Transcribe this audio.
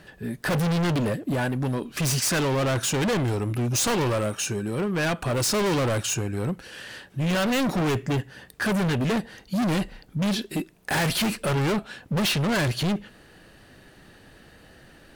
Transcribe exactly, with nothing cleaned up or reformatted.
kadınını bile, yani bunu fiziksel olarak söylemiyorum, duygusal olarak söylüyorum veya parasal olarak söylüyorum. Dünyanın en kuvvetli kadını bile yine bir erkek arıyor. Başını o erkeğin